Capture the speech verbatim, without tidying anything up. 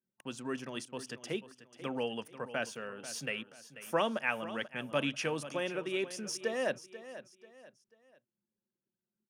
was originally supposed to take the role of Professor Snape from Alan Rickman, but he chose Planet of the Apes instead.